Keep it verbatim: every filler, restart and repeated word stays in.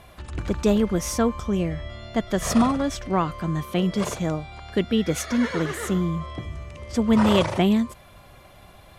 The day was so clear that the smallest rock on the faintest hill could be distinctly seen. So when they advanced,